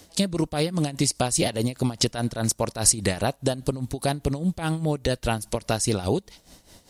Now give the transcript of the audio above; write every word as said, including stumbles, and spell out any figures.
berupaya mengantisipasi adanya kemacetan transportasi darat dan penumpukan penumpang moda transportasi laut